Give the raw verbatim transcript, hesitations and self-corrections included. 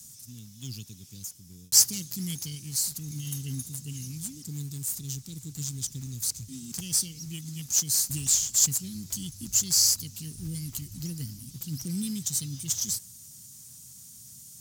No, dużo tego piasku było. Starty meta jest tu na rynku w Beniądzu. Komendant Straży Parku Kazimierz Kalinowski. I trasa biegnie przez wieś Szafranki i przez takie ułamki drogami. Takimi polnymi, czasami piaszczystymi.